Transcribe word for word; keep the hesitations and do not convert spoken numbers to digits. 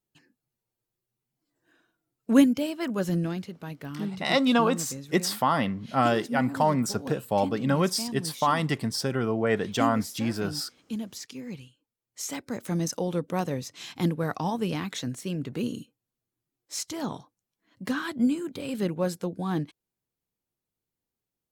When David was anointed by God to be And you know, king of it's it's Israel, fine. he Uh, was I'm merely a calling this a boy pitfall, but you tending know, his it's it's family's fine to sheep. consider the way that He was John's serving Jesus. in obscurity, separate from his older brothers and where all the action seemed to be. Still, God knew David was the one